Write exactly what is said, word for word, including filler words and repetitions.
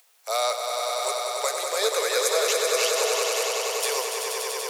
А вот помимо этого я знаю, что даже